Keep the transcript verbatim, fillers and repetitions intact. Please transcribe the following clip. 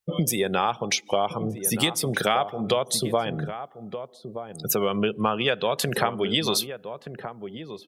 sie ihr nach und sprachen, sie geht zum Grab, um dort zu weinen. Als aber Maria dorthin kam, wo Jesus